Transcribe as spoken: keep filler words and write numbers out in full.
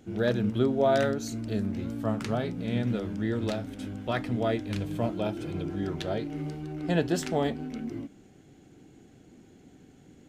red and blue wires in the front right and the rear left. Black and white in the front left and the rear right. And at this point,